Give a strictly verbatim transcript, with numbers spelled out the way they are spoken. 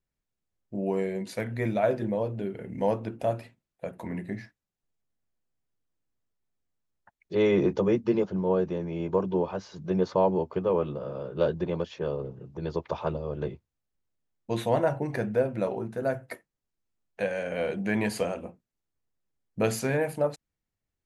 ومسجل عادي المواد المواد بتاعتي بتاعت كوميونيكيشن. ايه طب ايه الدنيا في المواد؟ يعني برضو حاسس الدنيا صعبة وكده، ولا لا الدنيا ماشية، الدنيا ظابطة حالها ولا ايه؟ بص، هو انا هكون كداب لو قلت لك آه، الدنيا سهلة، بس هي في نفس